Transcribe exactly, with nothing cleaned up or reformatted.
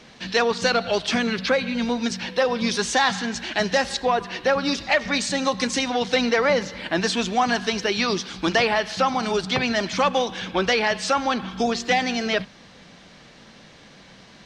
They will set up alternative trade union movements. They will use assassins and death squads. They will use every single conceivable thing there is. And this was one of the things they used. When they had someone who was giving them trouble, when they had someone who was standing in their